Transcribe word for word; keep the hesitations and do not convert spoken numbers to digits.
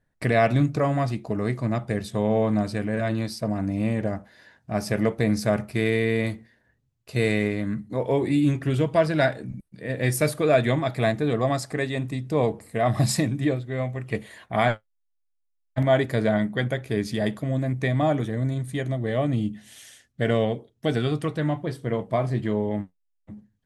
crearle un trauma psicológico a una persona, hacerle daño de esta manera, hacerlo pensar que, que, o, o incluso, parce, la- e- estas cosas ayudan a que la gente se vuelva más creyente y todo, que crea más en Dios, weón, porque, ay, marica, se dan cuenta que si hay como un ente malo, si hay un infierno, weón, y, pero, pues eso es otro tema, pues, pero, parce, yo.